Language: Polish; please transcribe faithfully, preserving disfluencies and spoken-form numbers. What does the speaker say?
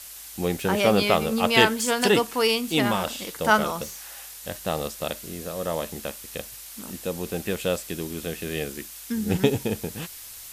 moim przemyślanym A ja nie, planem. nie A miałam ty zielonego stryk, pojęcia i masz jak tą Thanos. Kartę. Jak Thanos, tak. I zaorałaś mi taktykę. No. I to był ten pierwszy raz, kiedy ugryzłem się w język. Mm-hmm.